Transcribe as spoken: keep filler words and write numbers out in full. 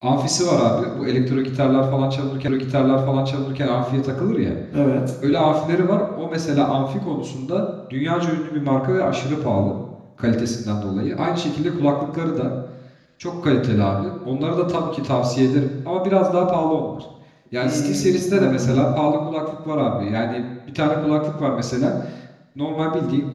Amfisi var abi. Bu elektro gitarlar falan çalınırken, o gitarlar falan çalınırken amfiye takılır ya. Evet. Öyle amfileri var. O mesela amfi konusunda dünyaca ünlü bir marka ve aşırı pahalı kalitesinden dolayı. Aynı şekilde kulaklıkları da çok kaliteli abi. Onları da tabii ki tavsiye ederim. Ama biraz daha pahalı onlar. Yani Steel Hmm, serisinde de mesela anladım. pahalı kulaklık var abi. Yani bir tane kulaklık var mesela. Normal bildiğin